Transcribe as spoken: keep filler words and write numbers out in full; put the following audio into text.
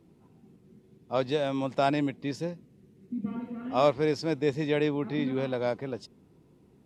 और मुल्तानी मिट्टी से, और फिर इसमें देसी जड़ी बूटी जो है लगा के लच्छा।